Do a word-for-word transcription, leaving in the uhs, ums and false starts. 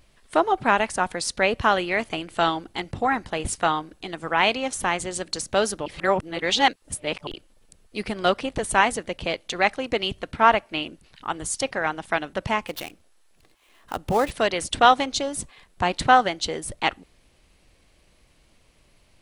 Foamo Products offers spray polyurethane foam and pour-in-place foam in a variety of sizes of disposable. You can locate the size of the kit directly beneath the product name on the sticker on the front of the packaging. A board foot is twelve inches by twelve inches at